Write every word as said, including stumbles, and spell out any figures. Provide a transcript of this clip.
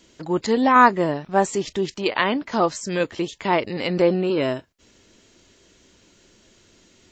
gute Lage, was sich durch die Einkaufsmöglichkeiten in der Nähe